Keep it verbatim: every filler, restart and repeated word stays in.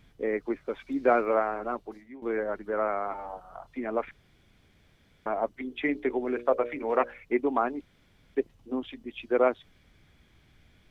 eh, questa sfida tra Napoli e Juve arriverà fino alla fine, avvincente come l'è stata finora, e domani non si deciderà